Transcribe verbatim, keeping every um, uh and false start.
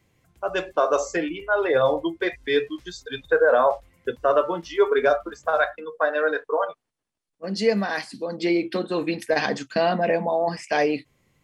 a deputada Celina Leão, do P P do Distrito Federal. Deputada, bom dia, obrigado por estar aqui no painel eletrônico. Bom dia, Márcio, bom dia a todos os ouvintes da Rádio Câmara, é uma honra estar aí